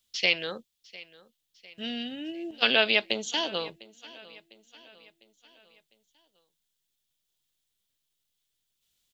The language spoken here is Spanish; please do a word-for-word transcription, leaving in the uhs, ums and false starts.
sé, ¿no? Mm, no lo había pensado.